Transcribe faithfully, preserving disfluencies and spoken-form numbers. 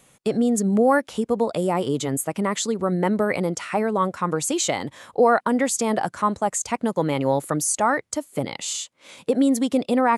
It means more capable A I agents that can actually remember an entire long conversation or understand a complex technical manual from start to finish. It means we can interact